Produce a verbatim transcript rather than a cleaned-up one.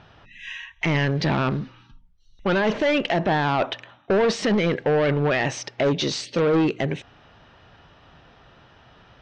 And um, when I think about Orson and Orrin West, ages three and four,